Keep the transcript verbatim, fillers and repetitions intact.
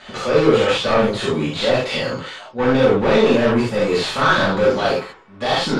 players are starting to reject him when they're winning. Everything is fine, but like that's